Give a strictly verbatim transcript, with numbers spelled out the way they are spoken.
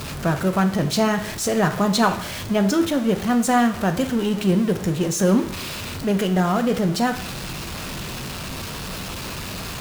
và cơ quan thẩm tra sẽ là quan trọng nhằm giúp cho việc tham gia và tiếp thu ý kiến được thực hiện sớm. Bên cạnh đó, để thẩm tra